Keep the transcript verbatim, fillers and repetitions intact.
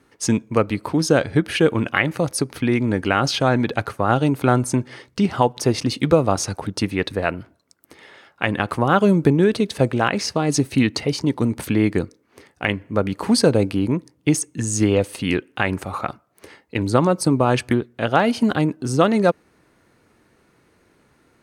sind Wabicusa hübsche und einfach zu pflegende Glasschalen mit Aquarienpflanzen, die hauptsächlich über Wasser kultiviert werden. Ein Aquarium benötigt vergleichsweise viel Technik und Pflege. Ein Wabicusa dagegen ist sehr viel einfacher. Im Sommer zum Beispiel reichen ein sonniger